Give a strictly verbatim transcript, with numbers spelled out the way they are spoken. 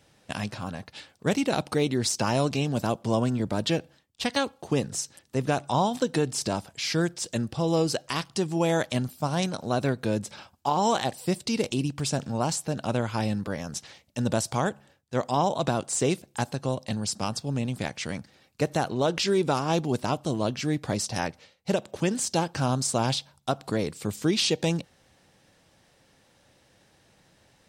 Iconic. Ready to upgrade your style game without blowing your budget? Check out Quince. They've got all the good stuff, shirts and polos, activewear, and fine leather goods, all at fifty to eighty percent less than other high-end brands. And the best part? They're all about safe, ethical, and responsible manufacturing. Get that luxury vibe without the luxury price tag. Hit up quince.com slash upgrade for free shipping.